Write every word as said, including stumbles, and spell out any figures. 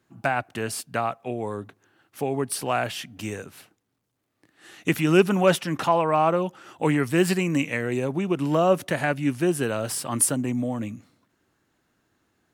baptist.org forward slash give. If you live in Western Colorado or you're visiting the area, we would love to have you visit us on Sunday morning.